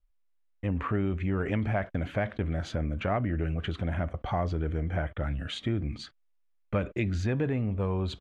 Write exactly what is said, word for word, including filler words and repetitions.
improve your impact and effectiveness and the job you're doing, which is going to have a positive impact on your students. But exhibiting those